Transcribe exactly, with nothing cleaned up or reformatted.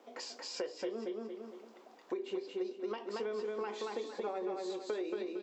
setting, which is the maximum flash synchronizing speed.